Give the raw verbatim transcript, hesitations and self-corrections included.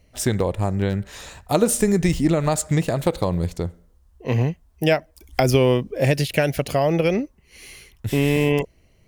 Aktien dort handeln. Alles Dinge, die ich Elon Musk nicht anvertrauen möchte. Mhm. Ja, also hätte ich kein Vertrauen drin.